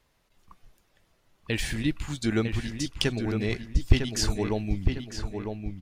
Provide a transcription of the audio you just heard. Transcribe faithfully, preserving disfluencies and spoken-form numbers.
Elle fut l'épouse de l'homme politique camerounais Félix Roland Moumi.